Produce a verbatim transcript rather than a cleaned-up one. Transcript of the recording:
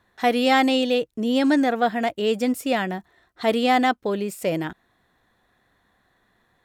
ഹരിയാനയിലെ നിയമനിർവഹണ ഏജൻസിയാണ് ഹരിയാന പോലീസ് സേന.